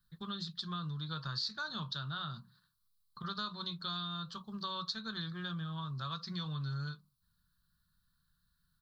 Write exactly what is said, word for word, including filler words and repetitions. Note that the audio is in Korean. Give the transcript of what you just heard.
읽고는 싶지만 우리가 다 시간이 없잖아. 그러다 보니까 조금 더 책을 읽으려면 나 같은 경우는